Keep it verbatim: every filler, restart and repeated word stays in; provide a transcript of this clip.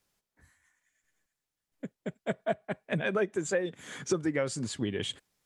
And I'd like to say something else in Swedish.